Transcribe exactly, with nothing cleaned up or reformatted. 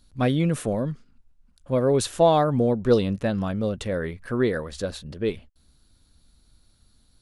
My uniform, however, was far more brilliant than my military career was destined to be.